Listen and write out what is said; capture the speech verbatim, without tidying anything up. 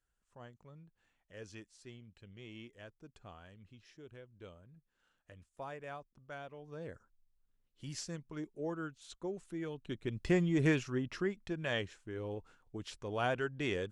Franklin, as it seemed to me at the time he should have done, and fight out the battle there. He simply ordered Schofield to continue his retreat to Nashville, which the latter did